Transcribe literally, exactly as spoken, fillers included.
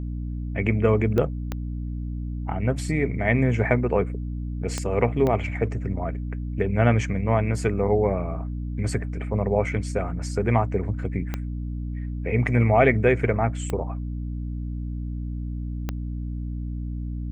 اجيب ده واجيب ده. عن نفسي مع اني مش بحب الايفون، بس هروح له علشان حته المعالج، لان انا مش من نوع الناس اللي هو ماسك التليفون اربعة وعشرين ساعه. انا استخدم على التليفون خفيف، فيمكن المعالج ده يفرق معاك في السرعه.